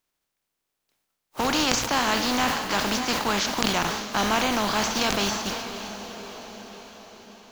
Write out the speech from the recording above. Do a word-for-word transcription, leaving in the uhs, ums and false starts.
Hori ez da haginak garbitzeko eskuila, amaren orrazia baizik.